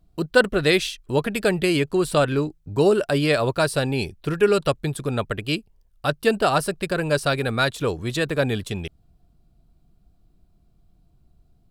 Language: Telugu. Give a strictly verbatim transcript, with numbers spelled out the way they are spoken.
ఉత్తర్ ప్రదేశ్ ఒకటి కంటే ఎక్కువసార్లు గోల్ అయ్యే అవకాశాన్ని తృటిలో తప్పించుకున్నప్పటికీ, అత్యంత ఆసక్తికరంగా సాగిన మ్యాచ్లో విజేతగా నిలిచింది.